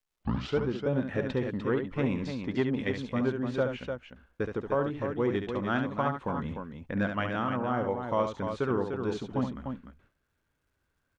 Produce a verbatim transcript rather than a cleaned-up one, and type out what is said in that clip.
said that Bennett had taken great pains to give me a splendid reception, that the party had waited till nine o'clock for me, and that my non-arrival caused considerable disappointment.